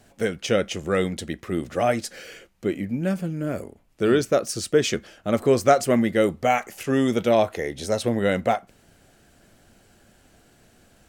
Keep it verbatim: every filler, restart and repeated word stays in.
the Church of Rome to be proved right, but you never know. There is that suspicion. And of course, that's when we go back through the Dark Ages. That's when we're going back